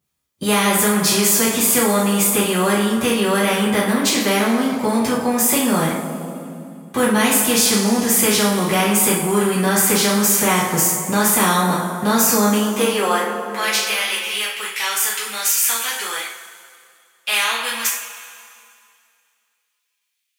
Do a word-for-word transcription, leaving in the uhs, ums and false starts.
E a razão disso é que seu homem exterior e interior ainda não tiveram um encontro com o Senhor. Por mais que este mundo seja um lugar inseguro e nós sejamos fracos, nossa alma, nosso homem interior, pode ter alegria por causa do nosso Salvador. É algo emocionante.